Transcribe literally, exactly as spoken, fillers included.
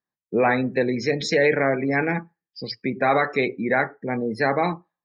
La intel·ligència israeliana sospitava que Iraq planejava